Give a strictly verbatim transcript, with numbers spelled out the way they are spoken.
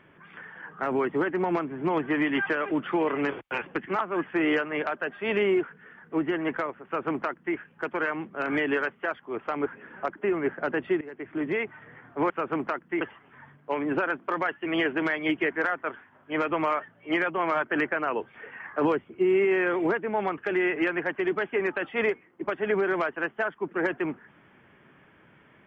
А вось у гэты момант зноў з'явіліся ў чорным спецназаўцы, і яны атачылі іх, удзельнікаў, скажем так, тых, которые мелі расцяжку, самых актыўных, атачылі гэтых людзей. Вот, скажем так, тых. О, зараз, прабачце, мяне здымае нейкі аператор невядома, невядомага тэлеканалу. Вось. І ў гэты момант, калі яны хацелі пасець, тачылі і пачалі вырываць расцяжку, пры гэтым